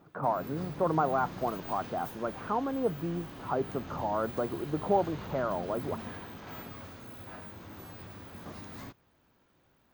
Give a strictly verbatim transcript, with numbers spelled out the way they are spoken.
cards. This is sort of my last point of the podcast. Is like, how many of these types of cards, like the Corbin Carroll, like